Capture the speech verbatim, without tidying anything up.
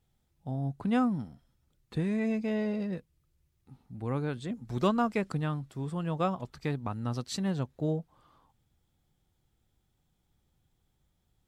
어 그냥 되게 뭐라 그래야지? 무던하게 그냥 두 소녀가 어떻게 만나서 친해졌고